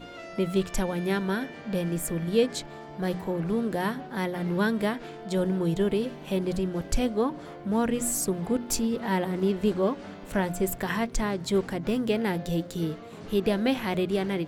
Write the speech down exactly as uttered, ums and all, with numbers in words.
ni Victor Wanyama, Dennis Oliech, Michael Olunga, Alan Wanga, John Muiruri, Henry Motego, Morris Sunguti, Alani Vigo, Francis Kahata, Joe Kadenge na Gege. Hĩndĩ ya meharĩria na